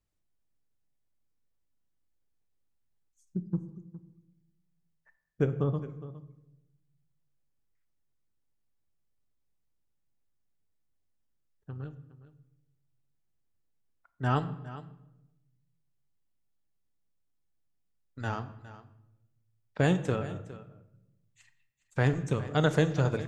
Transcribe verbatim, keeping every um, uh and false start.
تمام. تمام. نعم. نعم. فهمت. فهمت، أنا فهمت هذا